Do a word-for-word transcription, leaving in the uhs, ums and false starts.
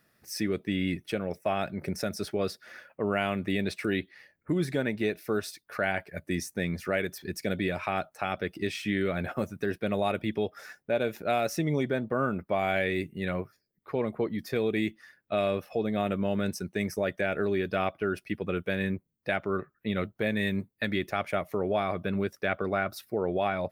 see what the general thought and consensus was around the industry. Who's going to get first crack at these things, right? It's it's going to be a hot topic issue. I know that there's been a lot of people that have uh, seemingly been burned by, you know, quote unquote utility of holding on to moments and things like that. Early adopters, people that have been in Dapper, you know, been in N B A Top Shot for a while, have been with Dapper Labs for a while.